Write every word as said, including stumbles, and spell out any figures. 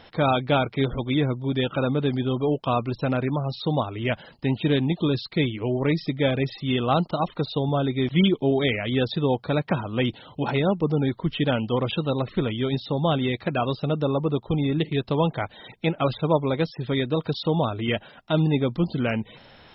ka gaarkay xogayaha guud ee qaramada midoobay u qaabilsan arrimaha Soomaaliya danjire Nicholas Kay oo waraysi gaaray siiyay laanta afka Soomaaliga V O A ayaa sidoo kale ka hadlay waxyaabo badan oo ku jiraan doorashada la filayo in Soomaaliya ka dhacdo sanada labada kun iyo lix iyo tobanka in al-shabaab laga sifayo dalka Soomaaliya amniga Puntland